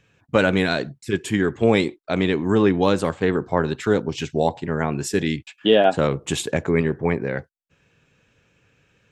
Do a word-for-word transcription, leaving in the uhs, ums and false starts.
But I mean, I, to, to your point, I mean, it really was our favorite part of the trip was just walking around the city. Yeah. So just echoing your point there.